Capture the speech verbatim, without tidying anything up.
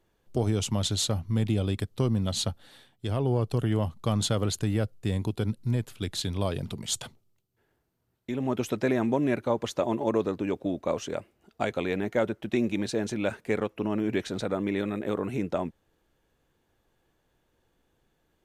pohjoismaisessa medialiiketoiminnassa ja haluaa torjua kansainvälisten jättien, kuten Netflixin, laajentumista. Ilmoitusta Telian Bonnier-kaupasta on odoteltu jo kuukausia. Aika lienee käytetty tinkimiseen, sillä kerrottu noin yhdeksänsadan miljoonan euron hinta on